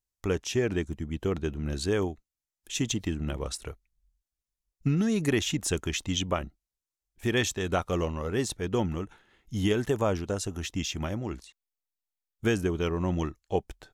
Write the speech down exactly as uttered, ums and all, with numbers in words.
plăceri decât iubitor de Dumnezeu, și citiți dumneavoastră. Nu e greșit să câștigi bani. Firește, dacă îl onorezi pe Domnul, El te va ajuta să câștigi și mai mulți. Vezi Deuteronomul opt,